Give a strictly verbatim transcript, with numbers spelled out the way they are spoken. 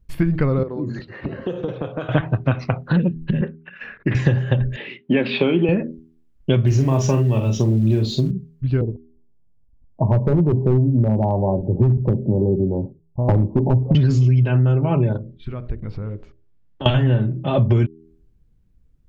İstediğin kadar ağır olabilir. Ya şöyle, ya bizim Hasan var, Hasan'ı biliyorsun. Biliyorum. Hasan'ı da senin merak vardı. Hız teknelerine. Ha. Hani şu aşırı hızlı gidenler var ya. Sürat teknesi, evet. Aynen. Abi böyle